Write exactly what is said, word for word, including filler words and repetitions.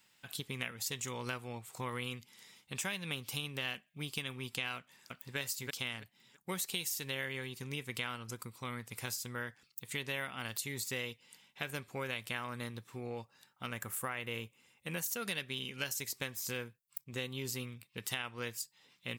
keeping that residual level of chlorine and trying to maintain that week in and week out the best you can. Worst case scenario, you can leave a gallon of liquid chlorine with the customer. If you're there on a Tuesday, have them pour that gallon in the pool on like a Friday, and that's still going to be less expensive than using the tablets and